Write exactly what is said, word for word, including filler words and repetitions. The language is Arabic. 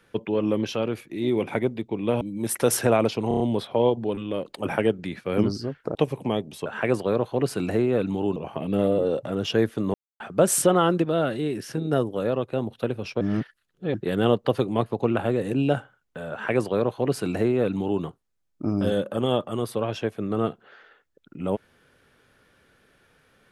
ولا مش عارف ايه، والحاجات دي كلها مستسهل علشان هم اصحاب، ولا الحاجات دي، فاهم؟ بالظبط. اتفق معاك بصراحه. حاجه صغيره خالص اللي هي المرونه، بصراحة. انا انا شايف ان هو- بس انا عندي بقى ايه سنه صغيره كده مختلفه شويه. مم. يعني انا اتفق معاك في كل حاجه الا آه، حاجه صغيره خالص اللي هي المرونه. مم. آه، انا انا صراحه شايف ان انا لو